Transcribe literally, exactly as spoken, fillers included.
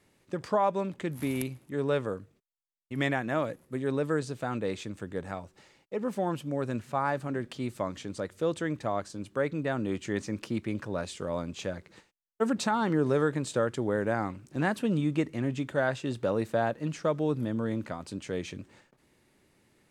The problem could be your liver. You may not know it, but your liver is the foundation for good health. It performs more than five hundred key functions like filtering toxins, breaking down nutrients, and keeping cholesterol in check. Over time, your liver can start to wear down, and that's when you get energy crashes, belly fat, and trouble with memory and concentration.